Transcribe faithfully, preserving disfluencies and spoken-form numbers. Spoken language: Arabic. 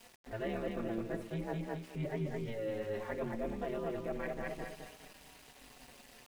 تمام، كنا بنبات فيها في اي حاجه مهمه، يلا يا جماعه